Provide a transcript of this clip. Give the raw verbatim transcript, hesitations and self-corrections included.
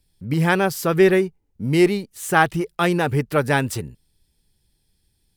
बिहान सबेरै मेरी साथी ऐनाभित्र जान्छिन्।